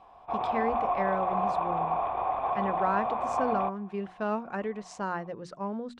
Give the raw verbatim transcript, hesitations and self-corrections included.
He carried the arrow in his wound, and arrived at the salon. Villefort uttered a sigh that was almost